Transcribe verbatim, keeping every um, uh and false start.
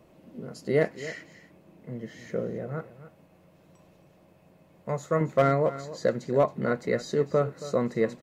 And that's the etch. I'll just show you that. Also from Vinylux, seventy watt, an R T S Super, Son T S